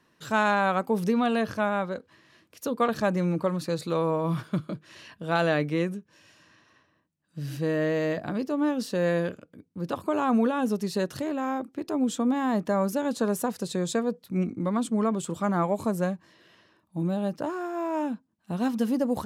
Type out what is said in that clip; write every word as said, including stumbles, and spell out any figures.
רק עובדים עליך, קיצור, כל אחד עם כל מה שיש לו רע להגיד. ועמית אומר שבתוך כל העמולה הזאת שהתחילה, פתאום הוא שומע את העוזרת של הסבתא שיושבת ממש מולה בשולחן הארוך הזה, אומרת, אה, הרב דוד אבוחצירא,